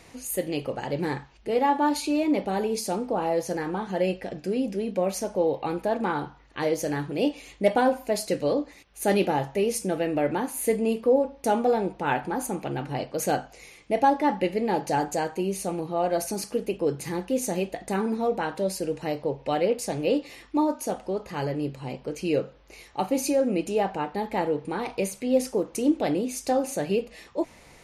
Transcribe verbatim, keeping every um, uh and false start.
सिडनीको बारेमा। गैर-आवासीय नेपाली संघको आयोजनामा हरेक दुई दुई वर्षको अन्तरमा आयोजना हुने नेपाल फेस्टिभल शनिबार तेइस नोभेम्बरमा सिडनीको टम्बलङ पार्कमा सम्पन्न भएको छ। नेपालका विभिन्न जात जाति समूह र संस्कृतिको झाँकी सहित टाउन हलबाट शुरू भएको परेडसँगै महोत्सवको थालनी भएको थियो। अफिसियल मिडिया पार्टनरका रूपमा एसपीएसको टीम पनि स्टल सहित